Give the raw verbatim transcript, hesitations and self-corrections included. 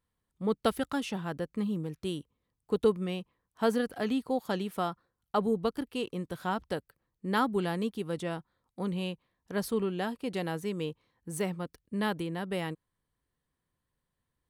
متفقہ شہادت نہیں ملتی کتب میں حضرت علی کو خلیفہ ابو بکر کے انتخاب تک نہ بلانے کی وجہ انہیں رسول اللہ کے جنازے میں زحمت نہ دینا بیان